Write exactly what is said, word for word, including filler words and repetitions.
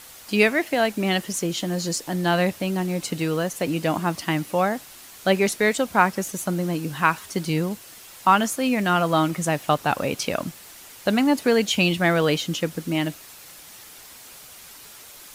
Do you ever feel like manifestation is just another thing on your to-do list that you don't have time for? Like your spiritual practice is something that you have to do? Honestly, you're not alone because I felt that way too. Something that's really changed my relationship with manifestation